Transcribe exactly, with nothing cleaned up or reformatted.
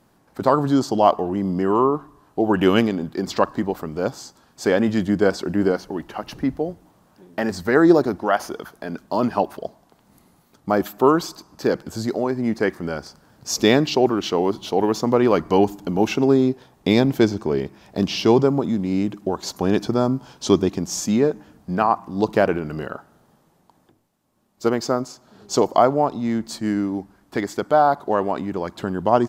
Photographers do this a lot where we mirror what we're doing and instruct people from this. Say, I need you to do this or do this, or we touch people. And it's very like aggressive and unhelpful. My first tip, this is the only thing you take from this, stand shoulder to shoulder with somebody, like both emotionally and physically, and show them what you need or explain it to them so that they can see it, not look at it in a mirror. Does that make sense? So if I want you to take a step back, or I want you to like turn your body